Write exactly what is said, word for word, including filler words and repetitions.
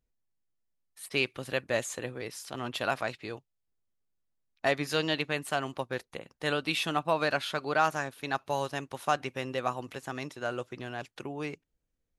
Sì, potrebbe essere questo, non ce la fai più. Hai bisogno di pensare un po' per te. Te lo dice una povera sciagurata che fino a poco tempo fa dipendeva completamente dall'opinione altrui.